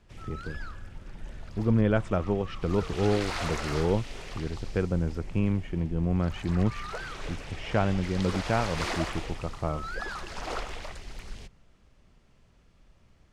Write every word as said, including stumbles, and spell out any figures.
הוא גם נאלץ לעבור השתלות אור בזרוע כדי לטפל בנזקים שנגרמו מהשימוש. הוא קשה לנגן בגיטרה, בכלי שהוא כל כך אהב.